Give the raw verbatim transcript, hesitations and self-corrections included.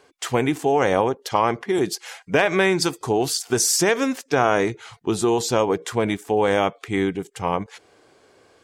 twenty-four hour time periods. That means, of course, the seventh day was also a twenty-four hour period of time.